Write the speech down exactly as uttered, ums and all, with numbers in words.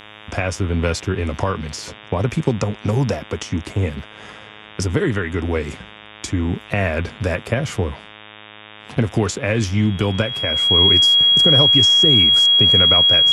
passive investor in apartments. A lot of people don't know that, but you can. It's a very, very good way to add that cash flow. And of course, as you build that cash flow, it's it's going to help you save, thinking about that